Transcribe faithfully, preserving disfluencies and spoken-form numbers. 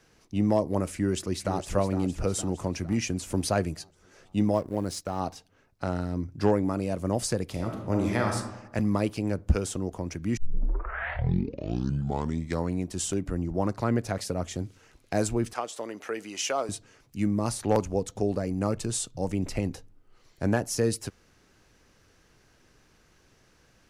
You might want to furiously start furiously throwing in personal contributions from savings. You might want to start um, drawing money out of an offset account on your house and making a personal contribution. Money going into super, and you want to claim a tax deduction. As we've touched on in previous shows, you must lodge what's called a notice of intent. And that says to